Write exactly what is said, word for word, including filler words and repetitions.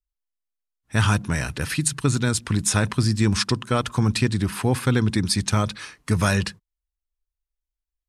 Herr Heidmeier, der Vizepräsident des Polizeipräsidiums Stuttgart, kommentierte die Vorfälle mit dem Zitat Gewalt